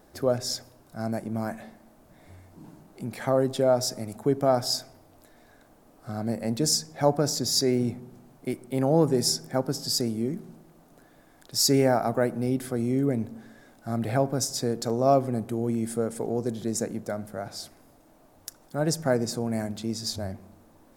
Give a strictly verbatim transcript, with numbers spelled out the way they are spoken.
to us, um, that you might encourage us and equip us, um, and, and just help us to see, in all of this, help us to see you, to see our, our great need for you, and um, to help us to, to love and adore you for, for all that it is that you've done for us. And I just pray this all now in Jesus' name.